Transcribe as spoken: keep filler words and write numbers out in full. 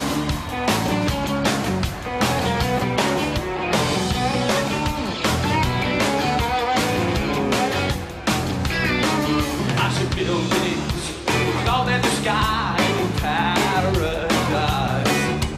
Buildings crawled in the sky in paradise.